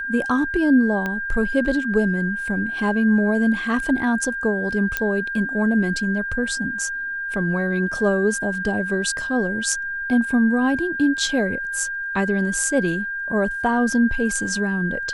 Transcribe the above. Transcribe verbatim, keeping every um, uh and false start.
The Oppian Law prohibited women from having more than half an ounce of gold employed in ornamenting their persons, from wearing clothes of diverse colors, and from riding in chariots, either in the city or a thousand paces round it.